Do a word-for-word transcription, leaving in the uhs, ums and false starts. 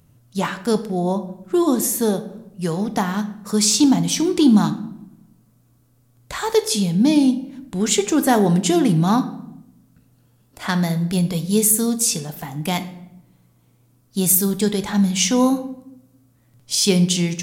雅各伯、若瑟、犹达和西满的兄弟吗？他的姐妹不是住在我们这里吗？他们便对耶稣起了反感。耶稣就对他们说：先知